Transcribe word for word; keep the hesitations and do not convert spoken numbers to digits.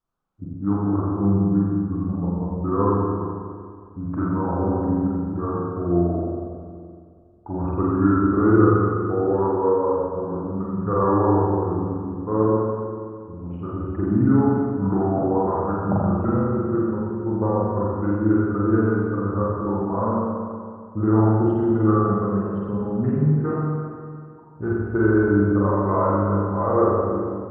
E eu questão de informação real y que no hago iniciar o como estoy de estrella o en Nicaragua los países cruzados, los seres queridos, luego las recomendaciones de que nosotros vamos a preferir estrella y es alejarse lo más lejos posible de la contaminación lumínica, este, y de la playa y la mar,